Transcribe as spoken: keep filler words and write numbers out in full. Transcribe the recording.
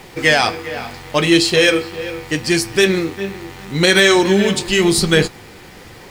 गया और ये शेर कि जिस दिन मेरे उरूज की उसने